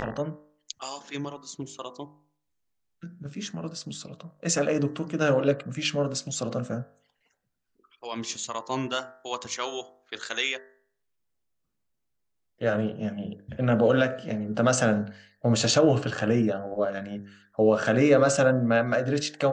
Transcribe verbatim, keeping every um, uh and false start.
سرطان؟ اه في مرض اسمه السرطان. مفيش مرض اسمه السرطان، اسأل أي دكتور كده هيقول لك مفيش مرض اسمه السرطان فعلا. هو مش السرطان ده هو تشوه في الخلية؟ يعني يعني أنا بقول لك يعني أنت مثلا، هو مش تشوه في الخلية، هو يعني هو خلية مثلا ما ما قدرتش تكون